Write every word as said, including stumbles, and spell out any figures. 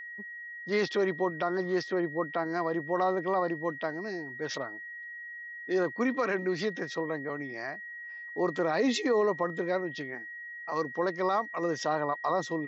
GST வரி போட்டாங்க, GST வரி போட்டாங்க, வரி போடாததுக்கெல்லாம் வரி போட்டாங்கன்னு பேசுறாங்க. இதுல குறிப்பா ரெண்டு விஷயத்த சொல்றேன் கவனிங்க. ஒருத்தர் ஐசியூவில் படுத்திருக்காருன்னு வச்சுங்க, அவர் பிழைக்கலாம் அல்லது சாகலாம், அதான் சொல்